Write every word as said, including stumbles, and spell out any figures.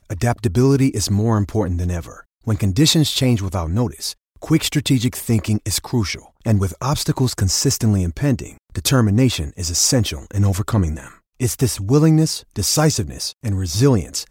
Adaptability is more important than ever. When conditions change without notice, quick strategic thinking is crucial. And with obstacles consistently impending, determination is essential in overcoming them. It's this willingness, decisiveness, and resilience